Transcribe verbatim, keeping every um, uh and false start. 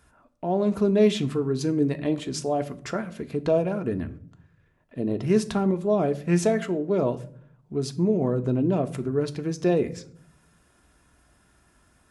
All inclination for resuming the anxious life of traffic had died out in him, and at his time of life his actual wealth was more than enough for the rest of his days.